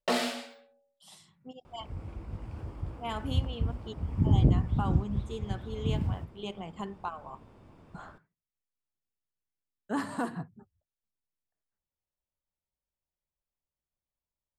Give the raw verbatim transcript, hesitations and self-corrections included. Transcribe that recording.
มีแมวแมวพี่มีเมื่อกี้อะไรนะเป่าวุ้นจิ้นแล้วพี่เรียกมันพี่เรียกอะไรท่านเป่าเหรอ